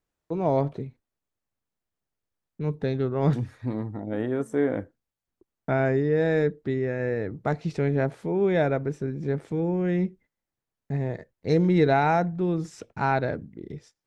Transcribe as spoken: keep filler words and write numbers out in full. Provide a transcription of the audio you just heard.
Do norte. Não tem do norte. Aí você. Aí é, pi- é Paquistão já foi, Arábia Saudita já foi. É, Emirados Árabes.